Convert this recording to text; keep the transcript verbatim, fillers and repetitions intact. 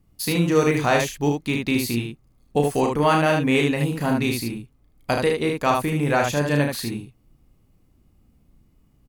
ਅਸੀਂ ਜੋ ਰਿਹਾਇਸ਼ ਬੁੱਕ ਕੀਤੀ ਸੀ ਉਹ ਫੋਟੋਆਂ ਨਾਲ ਮੇਲ ਨਹੀਂ ਖਾਂਦੀ ਸੀ ਅਤੇ ਇਹ ਕਾਫ਼ੀ ਨਿਰਾਸ਼ਾਜਨਕ ਸੀ।